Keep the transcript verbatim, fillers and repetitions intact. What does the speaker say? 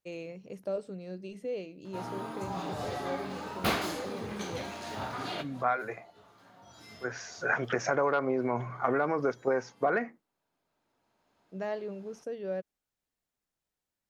eh, Estados Unidos dice y eso créeme que puede prevenir como la obesidad. Vale, pues a empezar ahora mismo. Hablamos después, ¿vale? Dale, un gusto ayudar.